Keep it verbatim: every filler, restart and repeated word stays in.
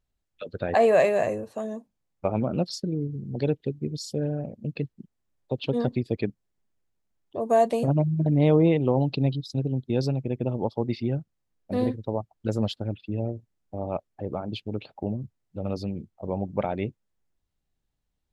بتاعتها. ايوه ايوه ايوه فاهمة. فاهمة نفس المجال الطبي بس آه، ممكن تاتشات مم. خفيفة كده. وبعدين. فأنا ناوي اللي هو ممكن أجيب سنة الامتياز، أنا كده كده هبقى فاضي فيها. أنا كده مم. كده طبعا لازم أشتغل فيها، فهيبقى عندي شغل الحكومة ده أنا لازم أبقى مجبر عليه.